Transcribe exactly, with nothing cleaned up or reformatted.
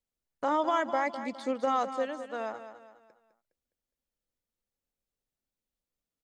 Daha var, belki bir tur daha atarız da